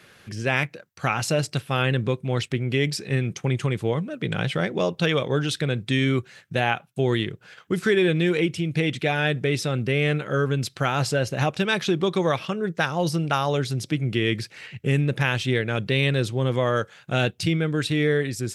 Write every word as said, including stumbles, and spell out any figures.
exact process to find and book more speaking gigs in twenty twenty-four? That'd be nice, right? Well, I'll tell you what, we're just going to do that for you. We've created a new eighteen page guide based on Dan Irvin's process that helped him actually book over one hundred thousand dollars in speaking gigs in the past year. Now, Dan is one of our uh, team members here. He's this